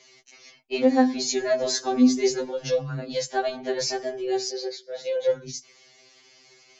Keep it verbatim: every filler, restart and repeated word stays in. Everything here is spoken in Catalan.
Era aficionat als còmics des de molt jove i estava interessat en diverses expressions artístiques.